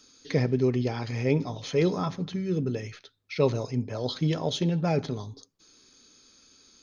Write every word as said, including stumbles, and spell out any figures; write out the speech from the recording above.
hebben door de jaren heen al veel avonturen beleefd, zowel in België als in het buitenland.